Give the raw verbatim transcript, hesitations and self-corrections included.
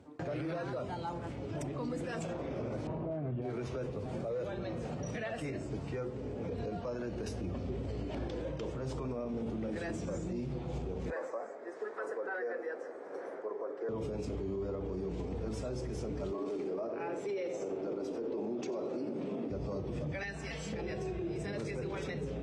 Candidato. ¿Cómo estás? Mi respeto. A ver. Igualmente. Gracias. Aquí, aquí el padre testigo. Te ofrezco nuevamente una disculpa a ti. Gracias. Disculpa aceptada, candidato. Por cualquier ofensa que yo hubiera podido cometer. Sabes que es el calor del debate. Así es. Pero te respeto mucho a ti y a toda tu familia. Gracias, candidato. Y sabes que es igualmente.